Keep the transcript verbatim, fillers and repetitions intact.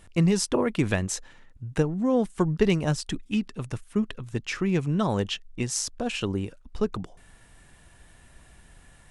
In historic events, the rule forbidding us to eat of the fruit of the tree of knowledge is specially applicable.